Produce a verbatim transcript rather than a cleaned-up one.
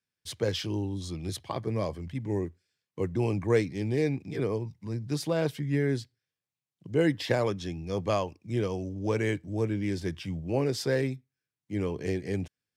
specials, and it's popping off, and people are are doing great. And then, you know, like this last few years, very challenging about, you know, what it what it is that you want to say, you know, and and